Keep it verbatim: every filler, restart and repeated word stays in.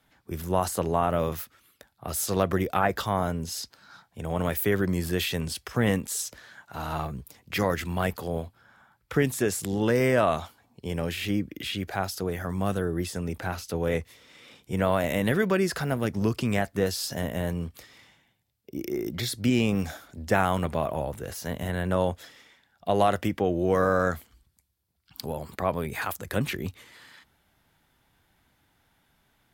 We've lost a lot of uh, celebrity icons. You know, one of my favorite musicians, Prince, um, George Michael, Princess Leia. You know, she she passed away. Her mother recently passed away. You know, and everybody's kind of like looking at this and, and just being down about all of this. And, and I know a lot of people were, well, probably half the country,